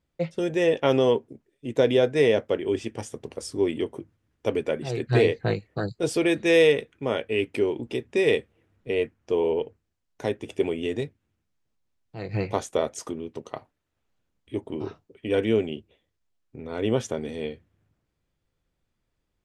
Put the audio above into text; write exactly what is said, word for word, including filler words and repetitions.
え、それで、あの、イタリアでやっぱり美味しいパスタとかすごいよく食べたりしはいはいてて、はいはい。でそれで、まあ影響を受けて、えーっと、帰ってきても家ではいはい。パスタ作るとか、よくあ、やるようになりましたね。